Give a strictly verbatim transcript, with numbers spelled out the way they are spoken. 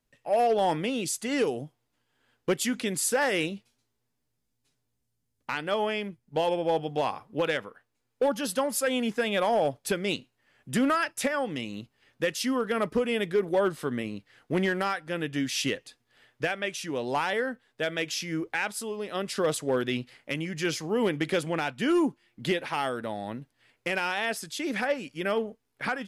all on me still, but you can say, I know him, blah, blah, blah, blah, blah, whatever. Or just don't say anything at all to me. Do not tell me that you are going to put in a good word for me when you're not going to do shit. That makes you a liar. That makes you absolutely untrustworthy, and you just ruin. Because when I do get hired on, and I ask the chief, hey, you know, how did